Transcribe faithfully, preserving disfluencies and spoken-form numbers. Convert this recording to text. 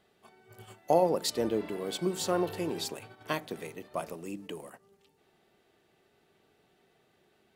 All Extendo doors move simultaneously, activated by the lead door.